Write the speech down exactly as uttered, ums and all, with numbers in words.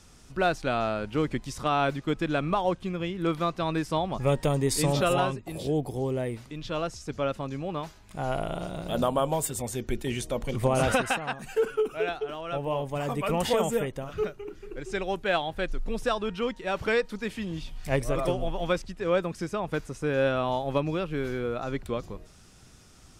Place là, Joke qui sera du côté de la maroquinerie le vingt et un décembre. vingt et un décembre, Inch'Allah, un gros gros live. Inch'Allah, si c'est pas la fin du monde. Hein. Euh... Ah, normalement, c'est censé péter juste après le Voilà, c'est ça. Hein. Voilà, alors voilà, on, va, on va la déclencher en fait. Hein. C'est le repère en fait. Concert de Joke et après tout est fini. Exactement. On, on, on va se quitter. Ouais, donc c'est ça en fait. Ça, on va mourir je, avec toi quoi.